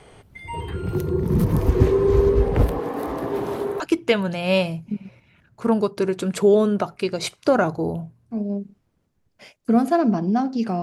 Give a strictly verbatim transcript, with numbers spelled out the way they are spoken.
하기 때문에 음. 그런 것들을 좀 조언받기가 쉽더라고. 어, 그런 사람 만나기가